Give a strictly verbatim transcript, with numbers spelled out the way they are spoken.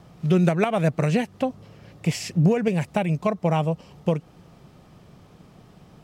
donde hablaba de proyectos que vuelven a estar incorporados por